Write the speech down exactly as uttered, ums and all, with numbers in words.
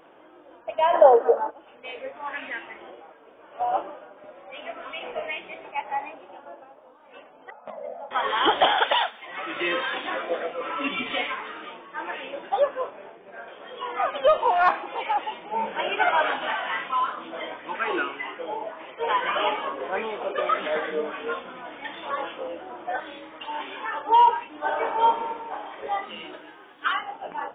Tagalog. Hindi, gusto ko ng Japanese. Oh. Hindi ko may information ka sana hindi ka mag-update. Ito pala. Ayoko. Ayoko nga. Mahirap ka magbasa. Okay lang. Ano ito ito? Ako! Ako!